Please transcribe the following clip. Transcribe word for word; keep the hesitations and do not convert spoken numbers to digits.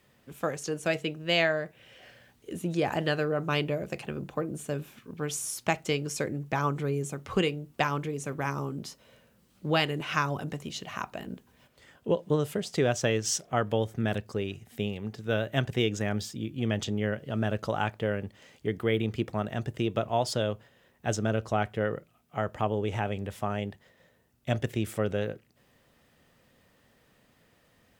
first. And so I think there is yet another reminder of the kind of importance of respecting certain boundaries or putting boundaries around when and how empathy should happen. Well, well, the first two essays are both medically themed. The empathy exams, you, you mentioned you're a medical actor and you're grading people on empathy, but also as a medical actor are probably having to find empathy for the